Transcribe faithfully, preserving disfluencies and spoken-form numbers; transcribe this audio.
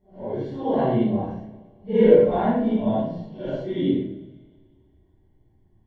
School I need one. Here, find me once, just for you.